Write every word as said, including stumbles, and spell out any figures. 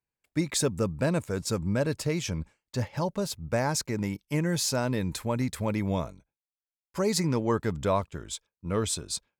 speaks of the benefits of meditation to help us bask in the inner sun in twenty twenty-one. Praising the work of doctors, nurses,